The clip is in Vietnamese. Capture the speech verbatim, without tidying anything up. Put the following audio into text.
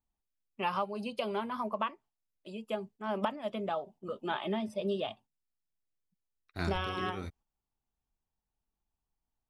Rồi không, ở dưới chân nó nó không có bánh ở dưới chân, nó là bánh ở trên đầu, ngược lại nó sẽ như vậy. À tôi nhớ là rồi.